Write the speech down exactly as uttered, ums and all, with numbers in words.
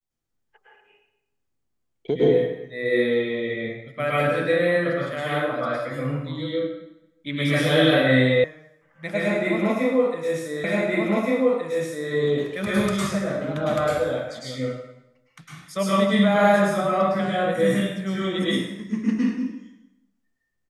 Sí, Eh, pues para entretener, los pasear, para que son un poquillo. Y me sale la de. Deja de sentir motivo, este, deja de sentir motivo, este, ¿qué es lo que dice la primera parte de la canción? Something bad is about to happen to me.